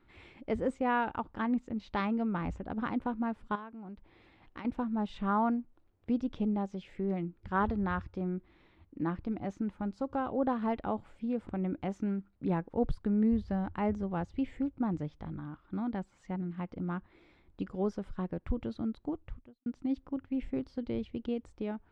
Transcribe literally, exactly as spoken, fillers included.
Es ist ja auch gar nichts in Stein gemeißelt, aber einfach mal fragen und einfach mal schauen, wie die Kinder sich fühlen, gerade nach dem, nach dem Essen von Zucker oder halt auch viel von dem Essen, ja, Obst, Gemüse, all sowas. Wie fühlt man sich danach? Ne? Das ist ja dann halt immer die große Frage, tut es uns gut, tut es uns nicht gut, wie fühlst du dich, wie geht's dir?